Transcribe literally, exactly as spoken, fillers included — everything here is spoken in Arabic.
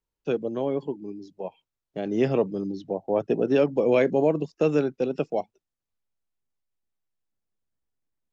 يبقى ان هو يخرج من المصباح، يعني يهرب من المصباح، وهتبقى دي اكبر، وهيبقى برضه اختزل التلاتة في واحدة.